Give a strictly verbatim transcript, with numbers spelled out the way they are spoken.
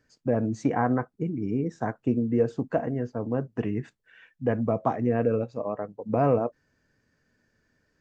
Dan si anak ini saking dia sukanya sama drift dan bapaknya adalah seorang pembalap,